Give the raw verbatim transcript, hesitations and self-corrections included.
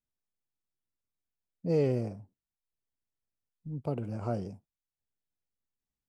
ええ、パルレ、はい。